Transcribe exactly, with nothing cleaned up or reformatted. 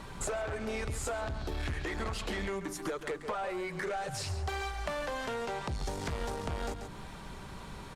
Зорница, игрушки любит с плеткой поиграть.